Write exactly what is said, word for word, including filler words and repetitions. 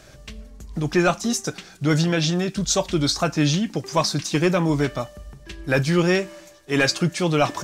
Donc les artistes doivent imaginer toutes sortes de stratégies pour pouvoir se tirer d'un mauvais pas. La durée et la structure de la représentation